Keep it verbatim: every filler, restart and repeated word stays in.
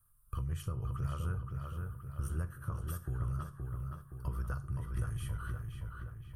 Pomyślał o Klarze, z lekka obskurna, o wydatnych piersiach.